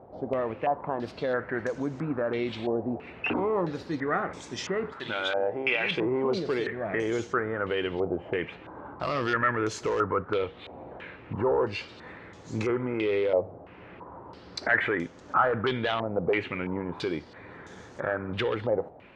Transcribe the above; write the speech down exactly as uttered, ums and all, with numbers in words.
cigar with that kind of character that would be that age-worthy, and the figuratus, the shapes. That uh, he actually he was pretty he was pretty innovative with his shapes. I don't know if you remember this story, but uh, George gave me a. Uh, actually, I had been down in the basement in Union City, and George made a